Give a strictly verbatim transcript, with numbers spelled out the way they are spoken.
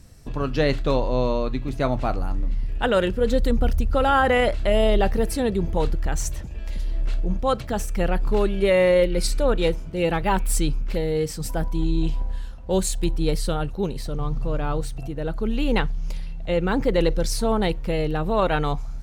Progetto oh, di cui stiamo parlando? Allora, il progetto in particolare è la creazione di un podcast. Un podcast che raccoglie le storie dei ragazzi che sono stati ospiti e sono, alcuni sono ancora ospiti della collina, eh, ma anche delle persone che lavorano